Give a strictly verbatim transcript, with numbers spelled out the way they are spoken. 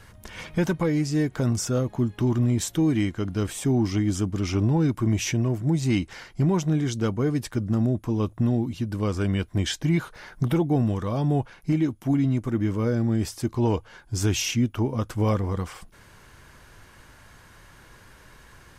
Это поэзия конца культурной истории, когда все уже изображено и помещено в музей, и можно лишь добавить к одному полотну едва заметный штрих, к другому раму или пуленепробиваемое стекло, защиту от варваров.